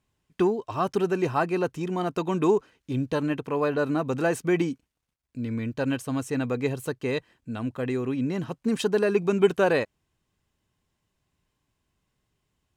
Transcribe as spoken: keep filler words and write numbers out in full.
ಆತುರದಲ್ಲಿ ಹಾಗೆಲ್ಲ ತೀರ್ಮಾನ ತಗೊಂಡು ಇಂಟರ್ನೆಟ್ ಪ್ರೊವೈಡರ್ನ ಬದ್ಲಾಯ್ಸ್ಬೇಡಿ. ನಿಮ್ ಇಂಟರ್ನೆಟ್ ಸಮಸ್ಯೆನ ಬಗೆಹರ್ಸಕ್ಕೆ ನಮ್ ಕಡೆಯೋರು ಇನ್ನೇನ್ ಹತ್ತ್ ನಿಮಿಷದಲ್ಲೇ ಅಲ್ಲಿಗ್ ಬಂದ್ಬಿಡ್ತಾರೆ.